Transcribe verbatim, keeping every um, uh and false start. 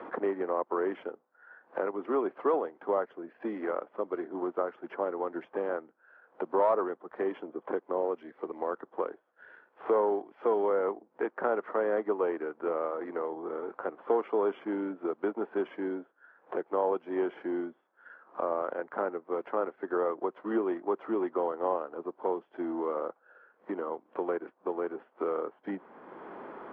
Canadian operation. And it was really thrilling to actually see uh, somebody who was actually trying to understand the broader implications of technology for the marketplace. So, so uh, it kind of triangulated, uh, you know, uh, kind of social issues, uh, business issues, technology issues, uh, and kind of uh, trying to figure out what's really what's really going on, as opposed to, uh, you know, the latest the latest uh, speed